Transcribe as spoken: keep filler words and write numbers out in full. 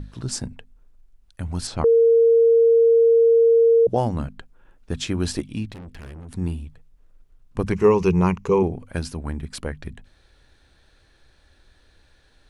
listened and was sorry. Walnut that she was to eat in time of need. But the girl did not go as the wind expected.